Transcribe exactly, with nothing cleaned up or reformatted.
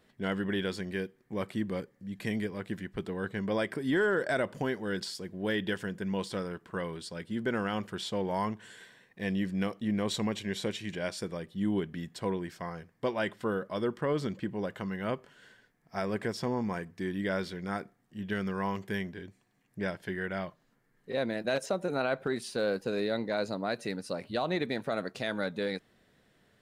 you know, everybody doesn't get lucky, but you can get lucky if you put the work in. But like, you're at a point where it's like way different than most other pros. Like, you've been around for so long and you've know, you know so much, and you're such a huge asset, like you would be totally fine. But like for other pros and people like coming up, I look at some of them like, dude, you guys are not, you're doing the wrong thing, dude. Yeah, figure it out. Yeah, man, that's something that I preach to, to the young guys on my team. It's like, y'all need to be in front of a camera doing